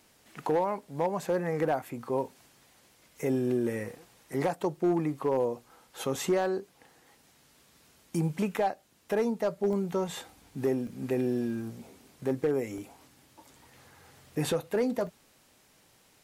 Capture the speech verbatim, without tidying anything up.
Como vamos a ver en el gráfico, el, el gasto público social implica treinta puntos del, del, del P B I. De esos treinta